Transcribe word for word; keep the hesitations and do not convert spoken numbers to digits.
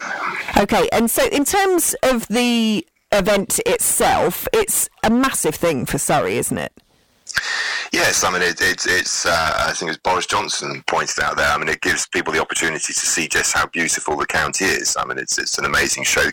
Okay, and so in terms of the event itself, it's a massive thing for Surrey, isn't it? Yes, I mean, it, it, it's, uh, I think as Boris Johnson pointed out there, I mean, it gives people the opportunity to see just how beautiful the county is. I mean, it's it's an amazing show